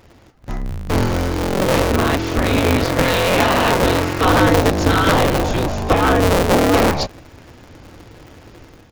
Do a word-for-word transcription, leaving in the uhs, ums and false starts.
My freeze ray, I will find the time to find the words.